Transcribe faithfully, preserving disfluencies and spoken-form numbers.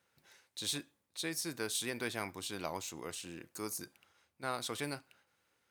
只是这次的实验对象不是老鼠，而是鸽子。那首先呢，